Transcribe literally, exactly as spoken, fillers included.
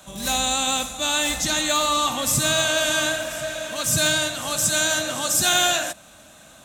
لبیک یا حسین حسین حسین حسین